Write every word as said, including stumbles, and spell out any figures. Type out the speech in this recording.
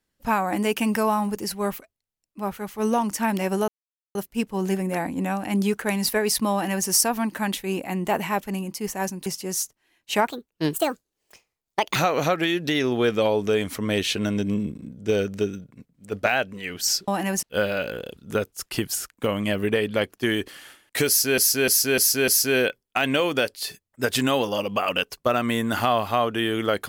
power, and they can go on with this war for, warfare for a long time. They have a lot of people living there, you know, and Ukraine is very small, and it was a sovereign country, and that happening in two thousand is just shocking. Mm. Still, like how how do you deal with all the information and the the the, the bad news? Oh, and it was uh, that keeps going every day. Like, do because uh, uh, uh, uh, I know that that you know a lot about it, but I mean, how how do you like